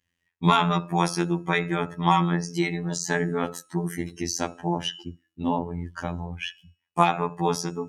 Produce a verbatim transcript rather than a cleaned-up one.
Мама по саду пойдет, мама с дерева сорвет туфельки, сапожки, новые колошки. Папа по саду